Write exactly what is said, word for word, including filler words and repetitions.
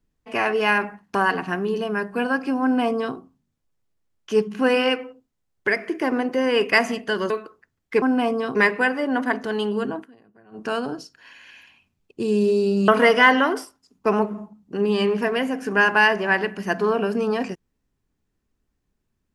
que había toda la familia. Y me acuerdo que hubo un año que fue prácticamente de casi todos. Que un año, me acuerdo, no faltó ninguno, fueron todos. Y los regalos, como mi, mi familia se acostumbraba a llevarle pues a todos los niños,